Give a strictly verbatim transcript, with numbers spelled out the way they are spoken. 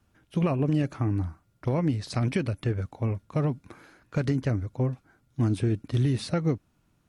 Zugla Lomye Kangna, Dwami Sangju da Tebe Kol, Karup Kadinjam Vekol, Manzu Dili Sagup